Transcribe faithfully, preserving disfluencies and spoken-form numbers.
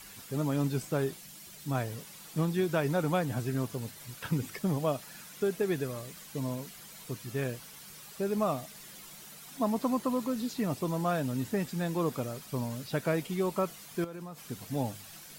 けど、まあ、よんじゅっさいまえ、よんじゅう代になる前に始めようと思ってたんですけども、まあ、そういった意味ではその時で、それでまあ、まあ、もともと僕自身はその前のにせんいちねん頃からその社会起業家って言われますけども、